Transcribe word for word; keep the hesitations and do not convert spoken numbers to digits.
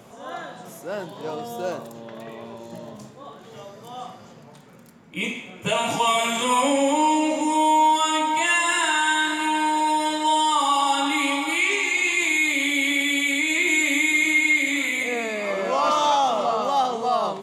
أحسنت يا أستاذ. اتخذوا